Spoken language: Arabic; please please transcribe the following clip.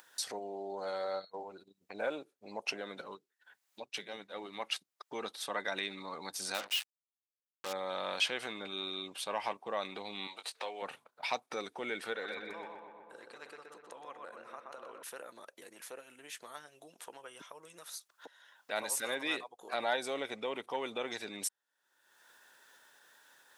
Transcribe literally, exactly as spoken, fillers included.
مصر و- والهلال، الماتش جامد قوي، ماتش جامد قوي، ماتش كورة تتفرج عليه ما ما تزهقش. شايف ان ال- بصراحة الكرة عندهم بتتطور، حتى كل الفرق اللي- كده كده بتتطور، لان حتى لو الفرقه ما يعني الفرق اللي مش معاها نجوم فهم بيحاولوا ينافسوا، يعني فقصدك السنة ان هم دي يلعبوا كوره. انا عايز اقول لك الدوري قوي لدرجة ان